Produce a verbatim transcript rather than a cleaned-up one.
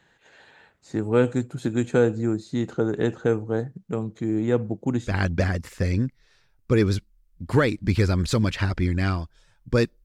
C'est vrai que tout ce que tu as dit aussi est très, est très vrai. Donc, euh, il y a beaucoup de... Bad, bad thing. But it was great because I'm so much happier now. But